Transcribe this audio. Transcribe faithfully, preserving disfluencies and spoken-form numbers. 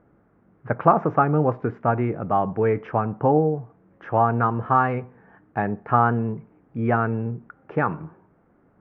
The class assignment was to study about Boey Chuan Po, Chua Nam Hai, and Tan Ean Kiam.